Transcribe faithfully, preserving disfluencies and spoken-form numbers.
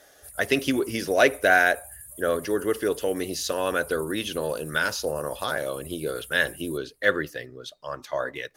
I think he he's like that. You know, George Whitfield told me he saw him at their regional in Massillon, Ohio, and he goes, man, he was everything was on target.